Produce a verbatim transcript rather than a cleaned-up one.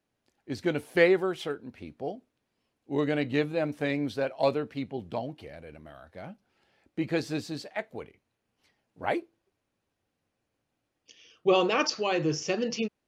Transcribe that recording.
is going to favor certain people. We're going to give them things that other people don't get in America because this is equity, right? Well, and that's why the seventeenth